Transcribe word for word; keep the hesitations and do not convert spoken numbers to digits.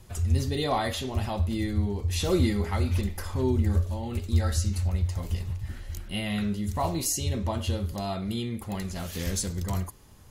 In this video, I actually want to help you, show you how you can code your own E R C twenty token. And you've probably seen a bunch of uh, meme coins out there, so if we go on